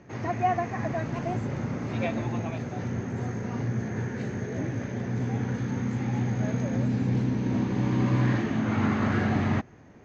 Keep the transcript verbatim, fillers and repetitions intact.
Cadê a da, da cabeça? Fica aí que eu vou contar mais tarde.